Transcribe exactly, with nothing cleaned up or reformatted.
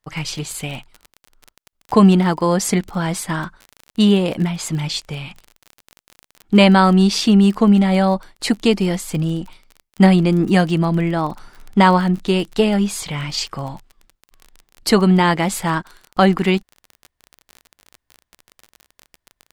가실새 고민하고 슬퍼하사 이에 말씀하시되 내 마음이 심히 고민하여 죽게 되었으니 너희는 여기 머물러 나와 함께 깨어 있으라 하시고 조금 나아가사 얼굴을